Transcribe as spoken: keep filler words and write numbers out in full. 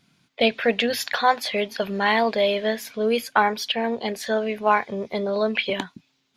They produced concerts of Miles Davis, Louis Armstrong and Sylvie Vartan in Olympia.